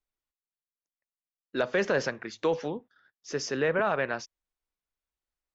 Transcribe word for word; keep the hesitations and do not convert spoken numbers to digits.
La festa de Sant Cristòfol se celebra a Benassal.